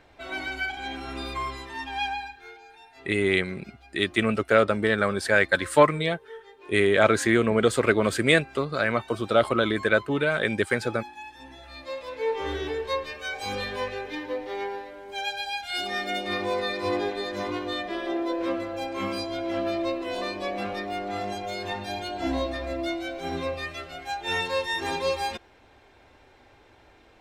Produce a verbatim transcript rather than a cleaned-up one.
Eh, eh, tiene un doctorado también en la Universidad de California. Eh, ha recibido numerosos reconocimientos, además por su trabajo en la literatura, en defensa también.